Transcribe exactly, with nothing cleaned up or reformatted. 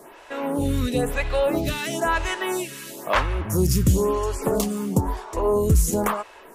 जैसे कोई गाए रागिनी हम तुझको सनम ओ सनम